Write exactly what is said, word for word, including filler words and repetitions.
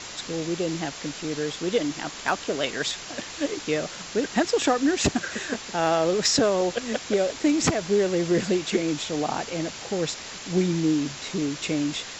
school, we didn't have computers, we didn't have calculators, you know, we had pencil sharpeners. uh, so, you know, things have really, really changed a lot. And of course, we need to change